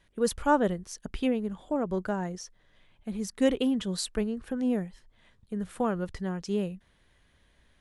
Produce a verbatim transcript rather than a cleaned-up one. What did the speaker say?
It was Providence appearing in horrible guise, and his good angel springing from the earth in the form of Thénardier.